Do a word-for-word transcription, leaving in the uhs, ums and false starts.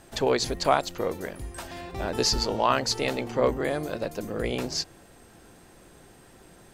Toys for Tots program. Uh, this is a long-standing program uh, that the Marines